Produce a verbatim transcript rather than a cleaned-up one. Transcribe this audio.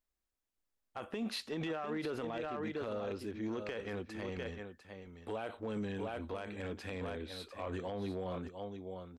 I think India Arie doesn't like it because if you look at entertainment, entertainment, black women, black and black entertainers are the only one, the only ones